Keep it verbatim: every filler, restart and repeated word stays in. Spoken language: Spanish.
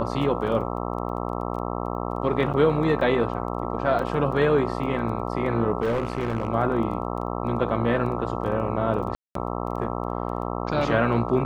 así o peor. Porque los veo muy decaídos ya. Tipo, ya yo los veo y siguen siguen en lo peor, siguen en lo malo y nunca cambiaron, nunca superaron nada de lo que hicieron. Claro. Llegaron a un punto